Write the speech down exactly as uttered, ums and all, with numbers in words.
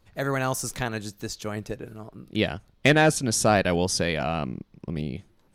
Everyone else is kind of just disjointed and all. Yeah. And as an aside, I will say, um, let me